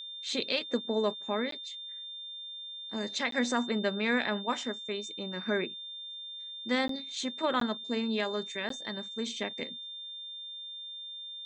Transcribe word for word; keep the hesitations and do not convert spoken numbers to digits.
She ate the bowl of porridge, uh, checked herself in the mirror, and washed her face in a hurry. Then she put on a plain yellow dress and a fleece jacket.